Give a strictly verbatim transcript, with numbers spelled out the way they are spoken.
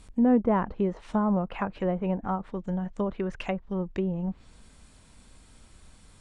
No doubt he is far more calculating and artful than I thought he was capable of being.